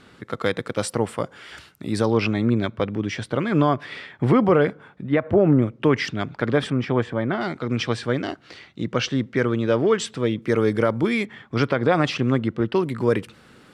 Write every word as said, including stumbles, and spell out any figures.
какая-то катастрофа и заложенная мина под будущее страны. Но выборы, я помню точно, когда все началась война, когда началась война, и пошли первые недовольства, и первые гробы, уже тогда начали многие политологи говорить: